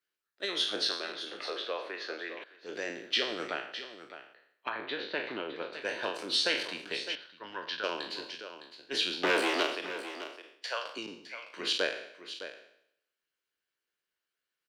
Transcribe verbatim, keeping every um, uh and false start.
They also had some members of the post office and the then Joiner Bank. I had just taken over the health and safety pitch from Roger Darlington. This was nervy enough, nervy enough, in deep respect.